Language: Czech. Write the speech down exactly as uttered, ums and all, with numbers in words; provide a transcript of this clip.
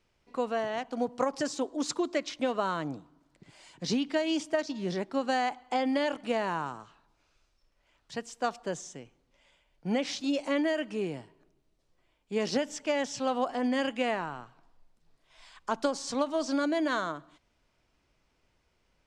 tomu procesu uskutečňování říkají staří Řekové energia. Představte si, dnešní energie je řecké slovo energia. A to slovo znamená